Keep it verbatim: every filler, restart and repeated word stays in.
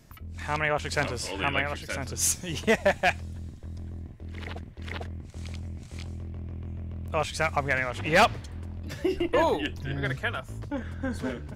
How many electric centers? Oh, How many electric, electric centers? centers? Yeah! Electric center. I'm getting electric. Yep! Oh! We got a Kenneth. Sweet.